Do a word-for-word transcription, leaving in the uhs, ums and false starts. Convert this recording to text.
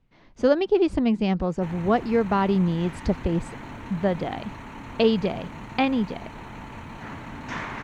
So let me give you some examples of what your body needs to face the day, a day, any day.